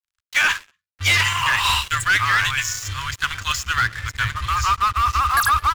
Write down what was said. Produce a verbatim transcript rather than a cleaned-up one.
Yeah! Yeah! The record is always coming close to the record. It's coming close.